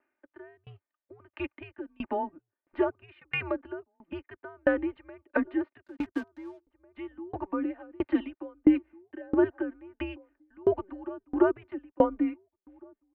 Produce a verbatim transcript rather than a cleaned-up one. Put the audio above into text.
हून किट्ठी करनी पौग जां किश भी मतलब इक तां मैनेजमेंट एडजस्ट करी सकदे हो जे लोग बड़े हारे चली पौंदे ट्रैवल करने दी लोग दूरा दूरा भी चली पौंदे